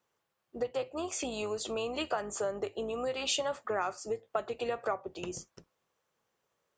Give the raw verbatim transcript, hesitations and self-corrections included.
The techniques he used mainly concerned the enumeration of graphs with particular properties.